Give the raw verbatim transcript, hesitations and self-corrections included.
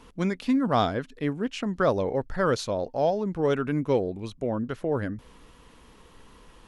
When the king arrived, a rich umbrella or parasol all embroidered in gold was borne before him.